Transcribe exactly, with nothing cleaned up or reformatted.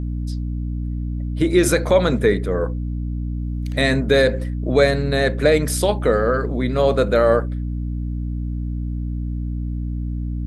He is a commentator. And uh, when uh, playing soccer, we know that there are